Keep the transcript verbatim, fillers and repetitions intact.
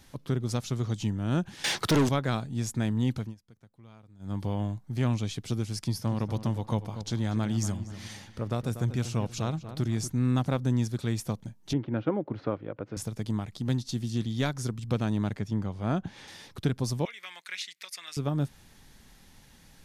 od którego zawsze wychodzimy, który, uwaga, jest najmniej pewnie spektakularny, no bo wiąże się przede wszystkim z tą robotą w okopach, czyli analizą. Prawda? To jest ten pierwszy obszar, który jest naprawdę niezwykle istotny. Dzięki naszemu kursowi A P C Strategii Marki będziecie wiedzieli, jak zrobić badanie marketingowe, które pozwoli wam określić to, co nazywamy